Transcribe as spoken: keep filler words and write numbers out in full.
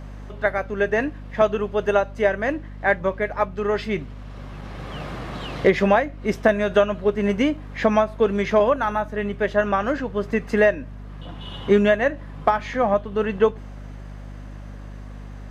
টাকা তুলে দেন সদর উপজেলার চেয়ারম্যান অ্যাডভোকেট আব্দুর রশিদ। এই সময় স্থানীয় জনপ্রতিনিধি, সমাজকর্মী সহ নানা শ্রেণী পেশার মানুষ উপস্থিত ছিলেন। ইউনিয়নের পাঁচশো হতদরিদ্র